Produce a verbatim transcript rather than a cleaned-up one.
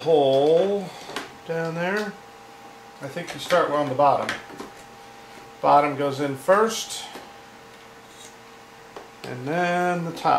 hole down there. I think you start on the bottom. Bottom goes in first, and then the top.